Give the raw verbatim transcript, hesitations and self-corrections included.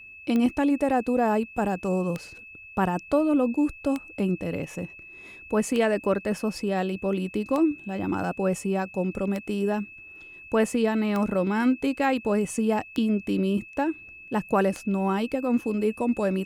En esta literatura hay para todos, para todos los gustos e intereses. Poesía de corte social y político, la llamada poesía comprometida, poesía neorromántica y poesía intimista, las cuales no hay que confundir con poemi-